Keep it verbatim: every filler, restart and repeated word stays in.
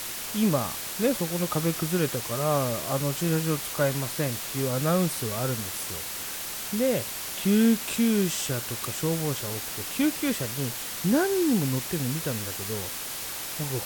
今ね、そこの壁崩れたからあの駐車場使えませんっていうアナウンスはあるんですよ。で救急車とか消防車多くて、救急車に何人も乗ってるの見たんだけど、なんか